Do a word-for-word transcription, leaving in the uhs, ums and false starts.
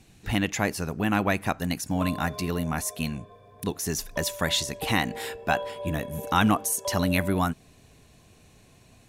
penetrate so that when I wake up the next morning, ideally my skin looks as, as fresh as it can. But, you know, I'm not telling everyone